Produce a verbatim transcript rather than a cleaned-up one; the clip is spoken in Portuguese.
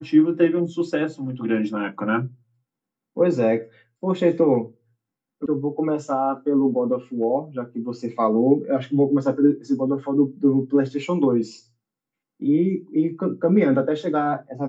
esportivo teve um sucesso muito grande na época, né? Pois é. Poxa, Heitor, eu vou começar pelo God of War, já que você falou. Eu acho que vou começar pelo esse God of War do, do PlayStation dois. E, e caminhando até chegar essa